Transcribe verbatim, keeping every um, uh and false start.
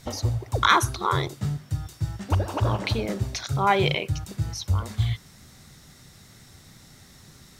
Also Ast rein. Okay, ein Dreieck diesmal.